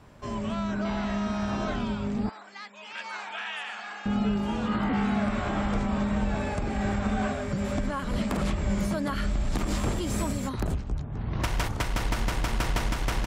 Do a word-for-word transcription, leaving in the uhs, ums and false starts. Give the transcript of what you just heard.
Varl, Sona, ils sont vivants.